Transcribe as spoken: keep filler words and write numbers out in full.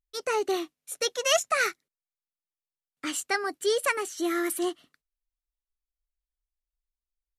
みたいで素敵でした。明日も小さな幸せ